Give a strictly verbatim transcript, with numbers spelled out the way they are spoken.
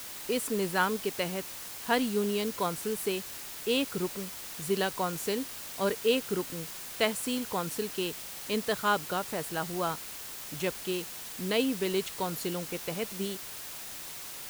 इस निज़ाम के तहत हर यूनियन कौंसिल से एक रुकन ज़िला कौंसिल और एक रुकन तहसील कौंसिल के इंतखाब का फ़ैसला हुआ, जबकि नई विलेज कौंसिलों के तहत भी